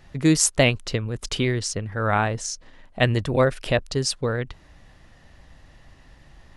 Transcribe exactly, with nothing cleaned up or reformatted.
The goose thanked him with tears in her eyes, and the dwarf kept his word.